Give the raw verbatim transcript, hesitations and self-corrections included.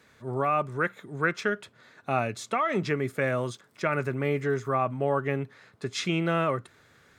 Rob Rick Richard. Uh, it's starring Jimmy Fails, Jonathan Majors, Rob Morgan, Tachina or